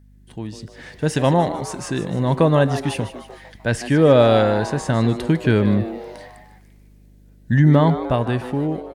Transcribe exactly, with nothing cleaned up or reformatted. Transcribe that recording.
Je trouve ici. Tu vois, c'est vraiment, c'est, c'est, on est encore dans la discussion. Parce que euh, ça, c'est un autre truc. Euh, l'humain, par défaut,